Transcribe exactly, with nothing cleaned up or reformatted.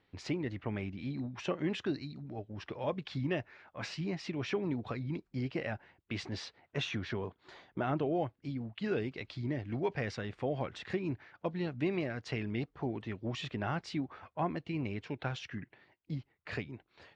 en seniordiplomat i E U, så ønskede E U at ruske op i Kina og sige, at situationen i Ukraine ikke er business as usual. Med andre ord, E U gider ikke, at Kina lurepasser i forhold til krigen og bliver ved med at tale med på det russiske narrativ om, at det er NATO, der er skyld i krigen.